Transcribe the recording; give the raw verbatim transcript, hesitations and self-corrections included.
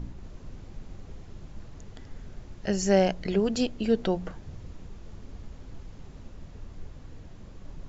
the люди ютуб